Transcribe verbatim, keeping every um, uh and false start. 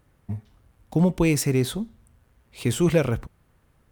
¿Cómo puede ser eso? Jesús le respondió: